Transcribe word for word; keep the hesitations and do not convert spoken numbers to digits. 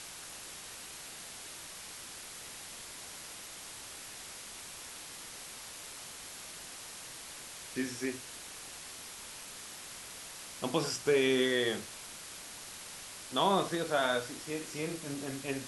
Sí, sí, sí. No, pues este. No, sí, o sea, sí, sí, sí, en- en- en-